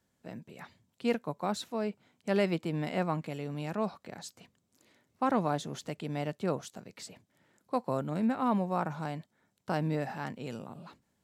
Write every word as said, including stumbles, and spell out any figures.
Kirkko kasvoi ja levitimme evankeliumia rohkeasti. Varovaisuus teki meidät joustaviksi. Kokoonnuimme aamuvarhain tai myöhään illalla.